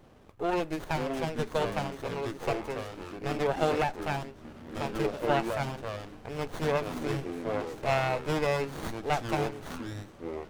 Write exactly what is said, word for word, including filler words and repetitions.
all of these sounds, trying to get gold sounds and all of the substance, and then do a whole lap time, trying to do the first sound, and then to obviously uh, do those lap times